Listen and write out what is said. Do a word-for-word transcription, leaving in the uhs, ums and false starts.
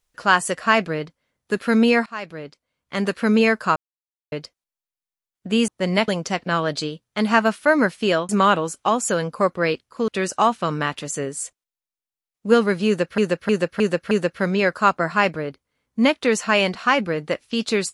Classic Hybrid, the Premier Hybrid, and the Premier Copper Hybrid. These, the neckling technology, and have a firmer feel. Models also incorporate Coulter's all-foam mattresses. We'll review the, the, the, the, the, the Premier Copper Hybrid, Nectar's high-end hybrid that features